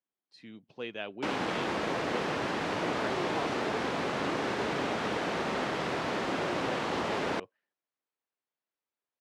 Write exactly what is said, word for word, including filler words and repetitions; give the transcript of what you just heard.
to play that win game.